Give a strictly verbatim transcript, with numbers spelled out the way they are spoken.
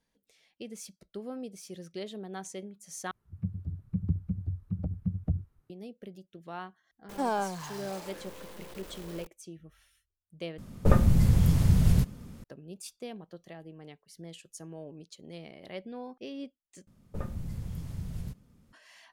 и да си пътувам и да си разглеждам една седмица сам. И преди това а, да се чуя вечер, като приключим лекции в девет. Тъмниците, ама то трябва да има някой смеш от само момиче, не е редно. И